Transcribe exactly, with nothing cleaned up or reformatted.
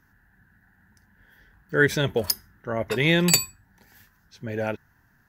Very simple. Drop it in. It's made out of